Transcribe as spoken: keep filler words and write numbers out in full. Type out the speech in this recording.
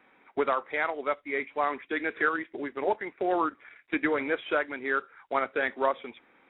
with our panel of F D H Lounge dignitaries, but we've been looking forward to doing this segment here. I want to thank Russ and